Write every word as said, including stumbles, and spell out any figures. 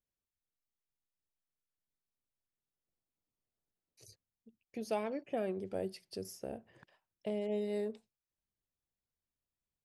Güzel bir plan gibi açıkçası. Ee,